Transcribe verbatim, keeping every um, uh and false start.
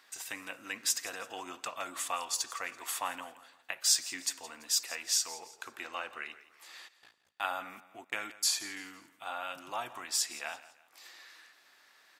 the thing that links together all your .o files to create your final executable in this case, or it could be a library. Um, we'll go to uh, libraries here.